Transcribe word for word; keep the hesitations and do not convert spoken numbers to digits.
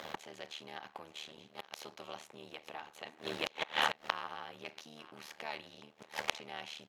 práce začíná a končí, co to vlastně je práce a jaký úskalí přináší